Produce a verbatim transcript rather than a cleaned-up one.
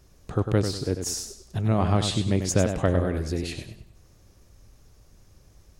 purpose. It's, I don't know how she makes that prioritization.